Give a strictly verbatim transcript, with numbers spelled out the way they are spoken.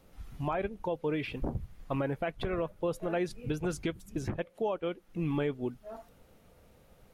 Myron Corporation, a manufacturer of personalized business gifts, is headquartered in Maywood.